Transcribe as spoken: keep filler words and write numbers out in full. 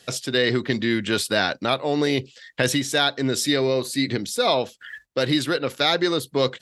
today who can do just that. Not only has he sat in the C O O seat himself, but he's written a fabulous book